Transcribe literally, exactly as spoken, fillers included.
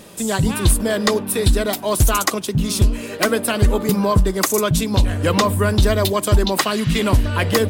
I eat and smell no taste, yeah, that all star contribution. Every time you open mouth, they can full of chimo. Your mouth run, yeah, that water, they must find you kino. I give